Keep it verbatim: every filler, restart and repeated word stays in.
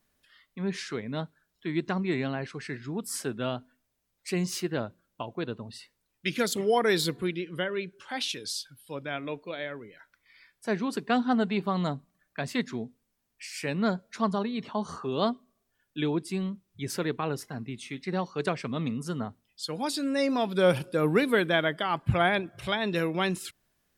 因为水呢，对于当地的人来说是如此的珍惜的宝贵的东西。Because water is pretty very precious for that local area. 在如此干旱的地方呢，感谢主，神呢创造了一条河，流经以色列巴勒斯坦地区。这条河叫什么名字呢？ So what's the name of the the river that God planned planned went through?